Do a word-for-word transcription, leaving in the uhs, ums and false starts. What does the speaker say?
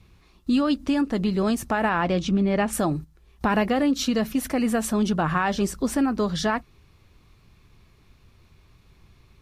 e oitenta bilhões para a área de mineração. Para garantir a fiscalização de barragens, o senador Jacques